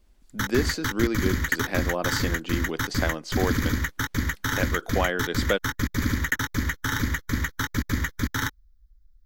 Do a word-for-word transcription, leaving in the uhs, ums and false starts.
This is really good because it has a lot of synergy with the Silent Swordsman that requires a special